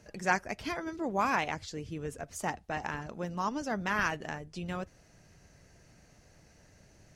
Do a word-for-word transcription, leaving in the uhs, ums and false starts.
exactly. I can't remember why actually he was upset, but uh, when llamas are mad, uh, do you know what?